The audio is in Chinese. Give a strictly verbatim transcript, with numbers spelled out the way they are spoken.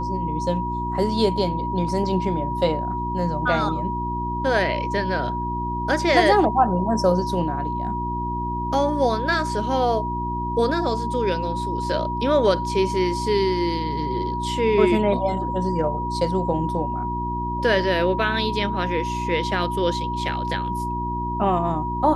就是女生还是夜店女生进去免费的、啊、那种概念、嗯、对，真的。而且那这样的话你那时候是住哪里啊？哦，我那时候我那时候是住员工宿舍，因为我其实是去过去那边就是有协助工作嘛。对对，我帮一间滑雪学校做行销这样子。嗯嗯哦